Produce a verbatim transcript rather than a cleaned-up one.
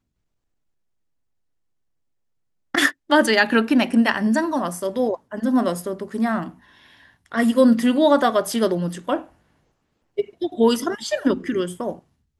맞아. 야, 그렇긴 해. 근데 안 잠궈 놨어도, 안 잠궈 놨어도 그냥, 아, 이건 들고 가다가 지가 넘어질걸? 또 거의 삼십 몇 킬로였어.